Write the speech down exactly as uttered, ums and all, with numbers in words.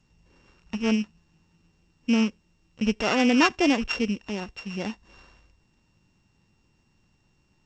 A on, no, vy to ale nemáte naučený. A já, cože?